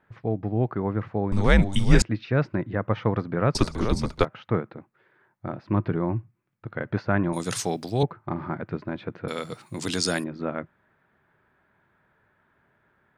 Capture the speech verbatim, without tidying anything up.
Overflow блок и overflow inline. И если честно, я пошел разбираться. разбираться думаю, так, что это? А, смотрю, такое описание overflow блок. Ага, это значит э, вылезание за